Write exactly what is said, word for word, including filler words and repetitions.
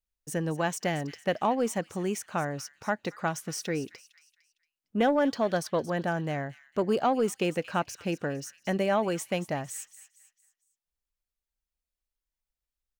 in the West End that always had police cars parked across the street. No one told us what went on there, but we always gave the cops papers, and they always thanked us.